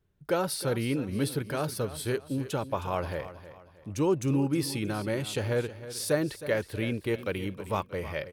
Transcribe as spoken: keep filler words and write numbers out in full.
Catherine مصر کا سب سے اونچا پہاڑ ہے جو جنوبی سینا میں شہر سینٹ کیتھرین کے قریب واقع ہے۔